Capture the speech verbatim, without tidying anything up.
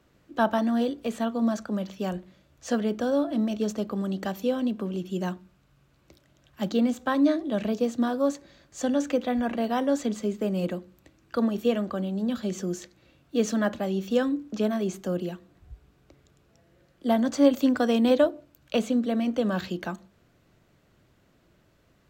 Papá Noel es algo más comercial, sobre todo en medios de comunicación y publicidad. Aquí en España, los Reyes Magos son los que traen los regalos el seis de enero, como hicieron con el Niño Jesús, y es una tradición llena de historia. La noche del cinco de enero es simplemente mágica.